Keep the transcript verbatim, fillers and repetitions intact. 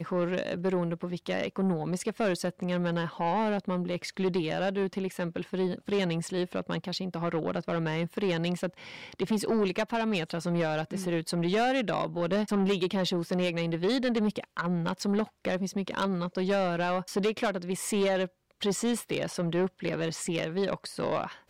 människor beroende på vilka ekonomiska förutsättningar man har, att man blir exkluderad ur till exempel föreningsliv för att man kanske inte har råd att vara med i en förening. Så att det finns olika parametrar som gör att det ser ut som det gör idag, både som ligger kanske hos den egna individen, det är mycket annat som lockar, det finns mycket annat att göra. Och så det är klart att vi ser precis det som du upplever ser vi också